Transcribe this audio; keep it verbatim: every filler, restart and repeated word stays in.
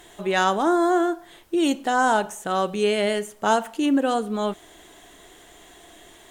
Wiała i tak sobie z Pawkiem rozmawiała.